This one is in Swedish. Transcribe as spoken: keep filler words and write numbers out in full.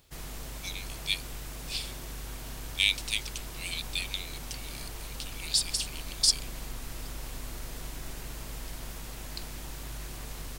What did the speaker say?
Det, det jag inte tänkte på var ju att det är namnet på en polaris extra från gymnasiet.